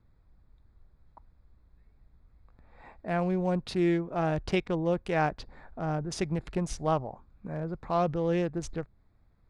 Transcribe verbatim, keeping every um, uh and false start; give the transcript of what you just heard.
And we want to uh, take a look at uh, the significance level. There's a probability that this